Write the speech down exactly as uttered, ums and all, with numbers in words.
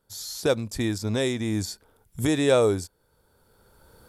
seventies and eighties videos.